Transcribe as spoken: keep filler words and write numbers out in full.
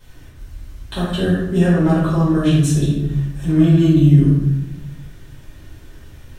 Doctor, we have a medical emergency, and we need you.